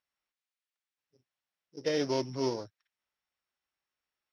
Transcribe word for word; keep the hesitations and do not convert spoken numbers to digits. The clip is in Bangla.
এটাই বন্ধু।